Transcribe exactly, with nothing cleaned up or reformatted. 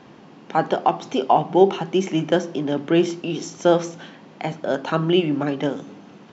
but the honesty of both parties leaders in the brace each serves as a timely reminder